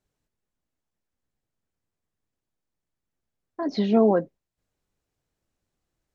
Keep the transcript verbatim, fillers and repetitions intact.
那其实我